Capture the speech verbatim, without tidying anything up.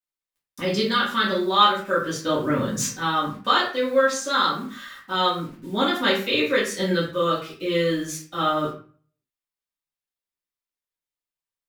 I did not find a lot of purpose-built ruins, um, but there were some. Um, one of my favorites in the book is uh,